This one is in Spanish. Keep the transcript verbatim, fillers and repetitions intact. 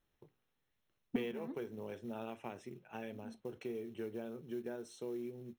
pero Ujú. pues no es nada fácil, además porque yo ya, yo ya soy un